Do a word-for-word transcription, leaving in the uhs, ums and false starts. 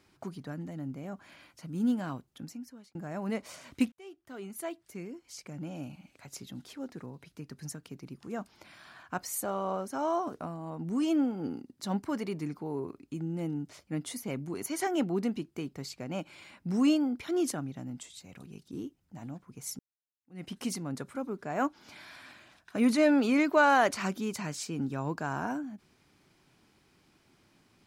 바꾸기도 한다는데요. 자, 미닝아웃 좀 생소하신가요? 오늘 빅데이터 인사이트 시간에 같이 좀 키워드로 빅데이터 분석해드리고요. 앞서서 어, 무인 점포들이 늘고 있는 이런 추세, 무, 세상의 모든 빅데이터 시간에 무인 편의점이라는 주제로 얘기 나눠보겠습니다. 오늘 빅퀴즈 먼저 풀어볼까요? 요즘 일과 자기 자신, 여가